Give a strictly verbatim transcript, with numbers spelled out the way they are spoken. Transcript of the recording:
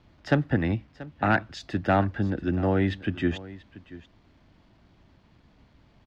Timpani acts to dampen the noise produced.